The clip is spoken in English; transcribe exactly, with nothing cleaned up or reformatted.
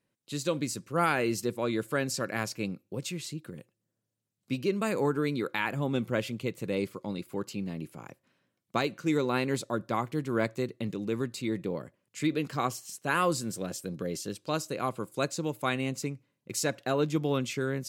Just don't be surprised if all your friends start asking, what's your secret? Begin by ordering your at-home impression kit today for only fourteen ninety-five dollars. Byte Clear aligners are doctor-directed and delivered to your door. Treatment costs thousands less than braces, plus they offer flexible financing, accept eligible insurance,